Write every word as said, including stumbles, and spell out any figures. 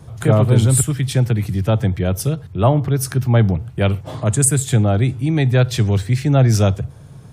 că avem suficientă lichiditate în piață la un preț cât mai bun. Iar aceste scenarii, imediat ce vor fi finalizate